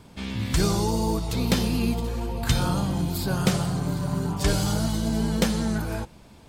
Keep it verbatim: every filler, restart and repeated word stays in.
No deed comes undone.